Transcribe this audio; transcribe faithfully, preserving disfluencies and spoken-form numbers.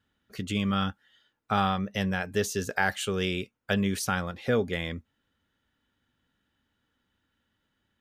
Kojima, um, and that this is actually a new Silent Hill game.